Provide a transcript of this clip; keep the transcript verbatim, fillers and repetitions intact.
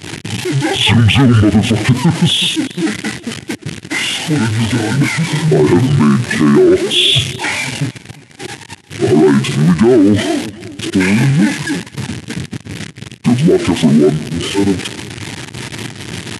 Squeeze you motherfuckers. What have you done? I have made chaos. Alright, here we go. Good luck, everyone. Instead of